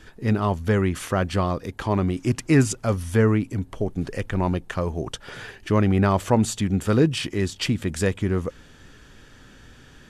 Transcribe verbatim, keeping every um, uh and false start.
in our very fragile economy. It is a very important economic cohort. Joining me now from Student Village is Chief Executive